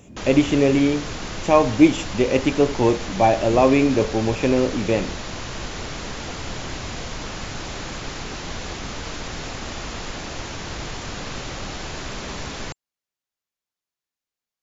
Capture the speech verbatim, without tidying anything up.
Additionally, Chow breached the ethical code by allowing the promotional event.